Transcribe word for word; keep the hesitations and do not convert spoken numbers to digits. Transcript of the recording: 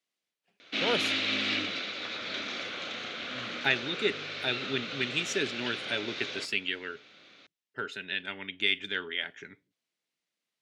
Of course. I look at I when when he says north, I look at the singular person, and I want to gauge their reaction.